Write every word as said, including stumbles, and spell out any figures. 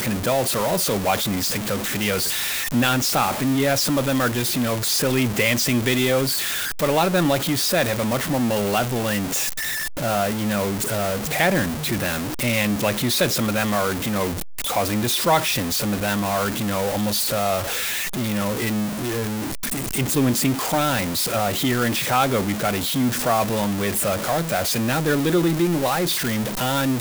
adults are also watching these TikTok videos nonstop. And yeah, some of them are just, you know, silly dancing videos, but a lot of them, like you said, have a much more malevolent, uh, you know, uh, pattern to them. And like you said, some of them are, you know, causing destruction. Some of them are, you know, almost, uh, you know, in, in influencing crimes. Uh, here in Chicago, we've got a huge problem with uh, car thefts, and now they're literally being live streamed on